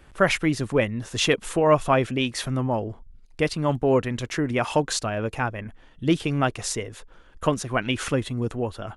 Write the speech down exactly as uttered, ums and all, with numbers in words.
Fresh breeze of wind, the ship four or five leagues from the mole, getting on board into truly a hog-sty of a cabin, leaking like a sieve, consequently floating with water.